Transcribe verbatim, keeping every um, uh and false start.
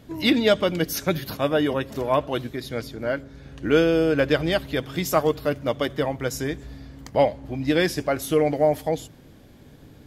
Il n'y a pas de médecin du travail au rectorat pour l'éducation nationale. Le, la dernière qui a pris sa retraite n'a pas été remplacée. Bon, vous me direz, c'est pas le seul endroit en France